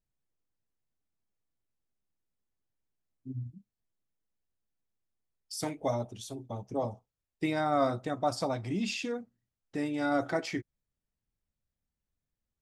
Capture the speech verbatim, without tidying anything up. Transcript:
São quatro, são quatro, ó. Tem a, tem a Passa La Grisha, tem a Cati...